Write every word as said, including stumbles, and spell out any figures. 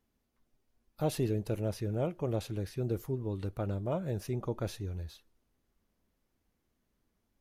Ha sido internacional con la Selección de fútbol de Panamá en cinco ocasiones.